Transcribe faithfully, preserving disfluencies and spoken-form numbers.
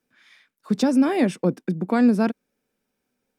Хоча, знаєш, от буквально зараз